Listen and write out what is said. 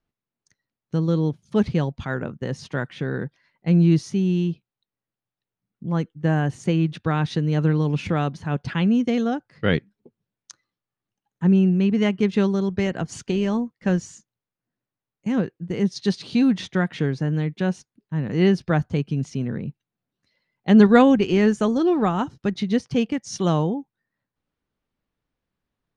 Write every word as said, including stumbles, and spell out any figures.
the little foothill part of this structure, and you see like the sagebrush and the other little shrubs, how tiny they look. Right. I mean, maybe that gives you a little bit of scale, because you know, it's just huge structures, and they're just, I don't know, it is breathtaking scenery. And the road is a little rough, but you just take it slow.